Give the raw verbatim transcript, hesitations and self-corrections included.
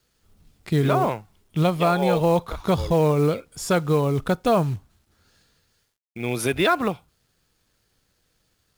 כאילו, לבן, ירוק, כחול, סגול, כתום. נו, זה דיאבלו.